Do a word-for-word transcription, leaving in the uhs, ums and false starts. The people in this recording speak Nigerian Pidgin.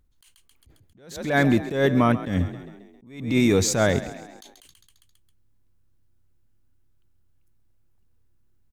Just climb the third mountain wey dey your side.